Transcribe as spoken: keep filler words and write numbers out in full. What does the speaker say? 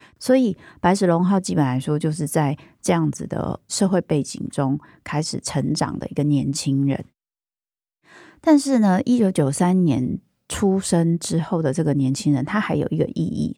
所以白石隆浩基本来说就是在这样子的社会背景中开始成长的一个年轻人。但是呢，一九九三年出生之后的这个年轻人，他还有一个意义，